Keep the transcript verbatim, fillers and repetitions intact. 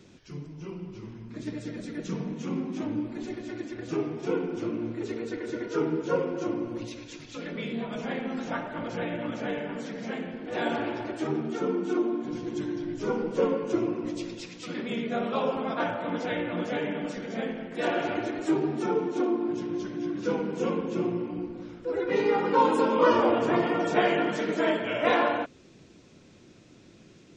Look at me, I'm a